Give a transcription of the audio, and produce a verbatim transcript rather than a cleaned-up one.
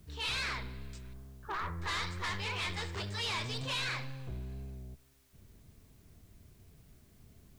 Can! Clap, clap, clap your hands as quickly as you can!